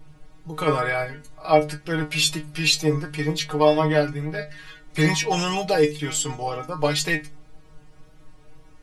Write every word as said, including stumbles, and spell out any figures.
Bu kadar yani. Artık böyle piştik piştiğinde, pirinç kıvama geldiğinde pirinç ununu da ekliyorsun bu arada. Başta et,